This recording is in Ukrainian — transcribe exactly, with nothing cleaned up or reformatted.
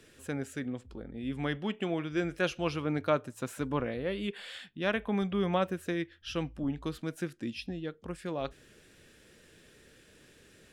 це не сильно вплине. І в майбутньому у людини теж може виникати ця себорея. І я рекомендую мати цей шампунь космецевтичний як профілактику.